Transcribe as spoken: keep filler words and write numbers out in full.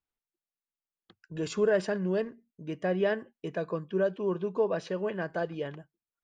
Gezurra esan nuen Getarian eta konturatu orduko bazegoen atarian.